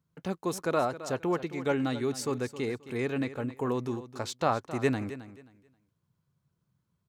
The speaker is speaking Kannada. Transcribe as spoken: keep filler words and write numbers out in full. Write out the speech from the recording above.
ಪಾಠಕ್ಕೋಸ್ಕರ ಚಟುವಟಿಕೆಗಳ್ನ ಯೋಜ್ಸೋದಕ್ಕೆ ಪ್ರೇರಣೆ ಕಂಡ್ಕೊಳೋದು ಕಷ್ಟ ಆಗ್ತಿದೆ ನಂಗೆ.